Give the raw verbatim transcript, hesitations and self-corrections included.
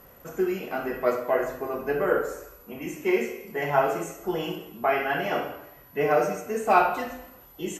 to be and the past participle of the verbs. In this case, the house is cleaned by Daniel. The house is the subject, is